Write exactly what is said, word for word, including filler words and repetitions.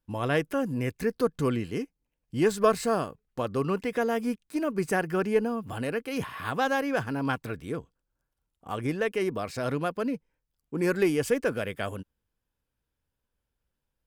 मलाई त नेतृत्व टोलीले यस वर्ष पदोन्नतिका लागि किन विचार गरिएन भनेर केही हावादारी बहाना मात्र दियो। अघिल्ला केही वर्षहरूमा पनि उनीहरूले यसै त गरेका हुन्।